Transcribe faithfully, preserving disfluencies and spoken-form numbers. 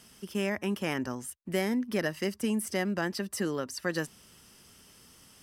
care and candles. Then get a fifteen stem bunch of tulips for just